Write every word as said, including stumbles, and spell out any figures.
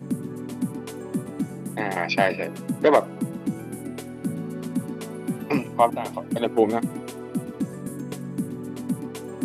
อาใช่ๆก็แบบความต่างของอุณหภูมินะ